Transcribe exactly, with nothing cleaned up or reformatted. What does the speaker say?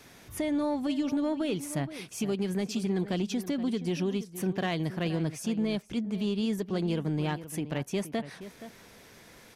С Нового Южного Уэльса сегодня в значительном количестве будет дежурить в центральных районах Сиднея в преддверии запланированной акции протеста